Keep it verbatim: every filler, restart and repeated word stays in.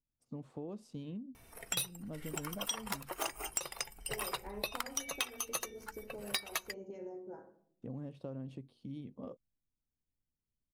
Se não for assim, não adianta nem dar pra gente. É, aí qual restaurante que você for levar, você iria levar? Tem um restaurante aqui, ó,